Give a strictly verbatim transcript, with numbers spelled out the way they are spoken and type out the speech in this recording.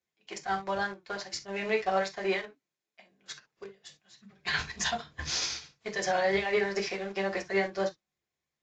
y que estaban volando todas aquí en noviembre y que ahora estarían en los capullos, no sé por qué no pensaba. Entonces ahora llegaron y nos dijeron que no, que estarían todas